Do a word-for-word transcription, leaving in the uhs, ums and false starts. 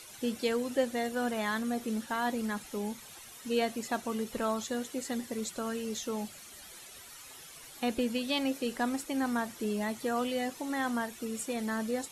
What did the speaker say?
δικαιούνται δε δωρεάν με την χάριν αυτού, δια της απολυτρώσεως της εν Χριστώ Ιησού. Επειδή γεννηθήκαμε στην αμαρτία και όλοι έχουμε αμαρτήσει ενάντια